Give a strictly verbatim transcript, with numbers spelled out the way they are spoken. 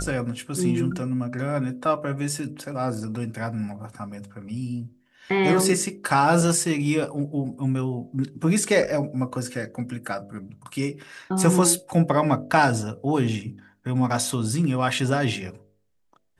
fazendo, tipo assim, Hum, juntando uma grana e tal, pra ver se, sei lá, às vezes eu dou entrada num apartamento pra mim. Eu é, não sei um- se casa seria o, o, o meu. Por isso que é é uma coisa que é complicado pra mim. Porque se eu aham. fosse comprar uma casa hoje, pra eu morar sozinho, eu acho exagero.